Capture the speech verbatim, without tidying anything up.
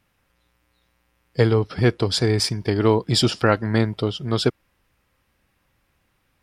El objeto se desintegró y sus fragmentos no se